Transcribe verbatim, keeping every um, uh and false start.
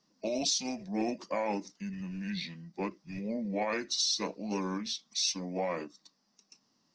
also broke out in the mission, but more white settlers survived.